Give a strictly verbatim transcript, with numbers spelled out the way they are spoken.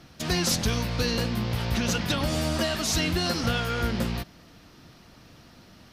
They're stupid, cause I don't ever seem to learn.